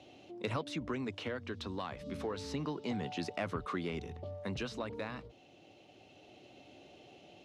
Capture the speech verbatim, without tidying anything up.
It helps you bring the character to life before a single image is ever created. And just like that,